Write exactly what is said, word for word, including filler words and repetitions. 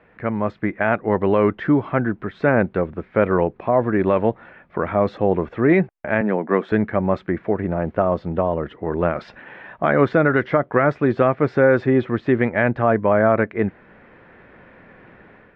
Income must be at or below two hundred percent of the federal poverty level for a household of three. Annual gross income must be forty-nine thousand dollars or less. Iowa Senator Chuck Grassley's office says he's receiving antibiotic in